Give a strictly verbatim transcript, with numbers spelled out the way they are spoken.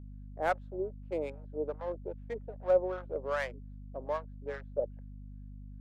absolute kings were the most efficient levelers of ranks amongst their subjects.